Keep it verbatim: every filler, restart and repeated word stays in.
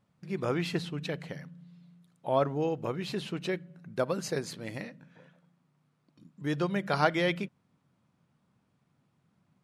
कि भविष्य सूचक है, और वो भविष्य सूचक डबल सेंस में है। वेदों में कहा गया है कि